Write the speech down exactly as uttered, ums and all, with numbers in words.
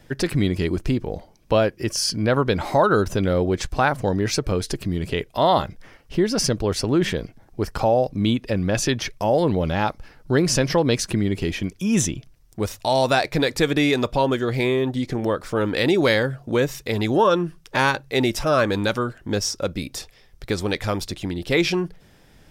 to communicate with people, but it's never been harder to know which platform you're supposed to communicate on. Here's a simpler solution. With Call, Meet, and Message all in one app, RingCentral makes communication easy. With all that connectivity in the palm of your hand, you can work from anywhere with anyone at any time and never miss a beat. Because when it comes to communication,